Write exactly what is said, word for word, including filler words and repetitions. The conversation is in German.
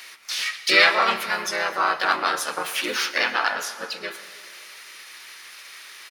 Der Röhrenfernseher war damals aber viel schwerer als heute.